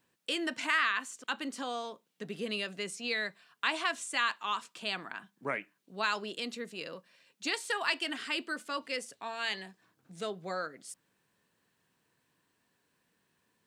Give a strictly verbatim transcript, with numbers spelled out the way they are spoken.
In the past, up until the beginning of this year, I have sat off camera right. while we interview, just so I can hyper-focus on the words.